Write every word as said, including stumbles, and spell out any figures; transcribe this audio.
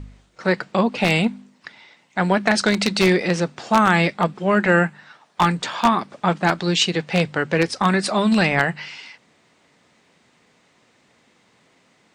Click OK, and what that's going to do is apply a border on top of that blue sheet of paper, but it's on its own layer.